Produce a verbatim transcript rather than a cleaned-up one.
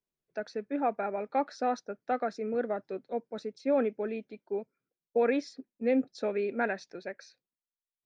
Takse pühapäeval kaks aastat tagasi mõrvatud opositsioonipoliitiku Boriss Nemtsovi mälestuseks.